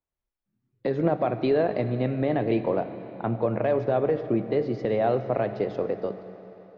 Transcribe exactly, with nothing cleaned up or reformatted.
És una partida eminentment agrícola, amb conreus d'arbres fruiters i cereals farratgers sobretot.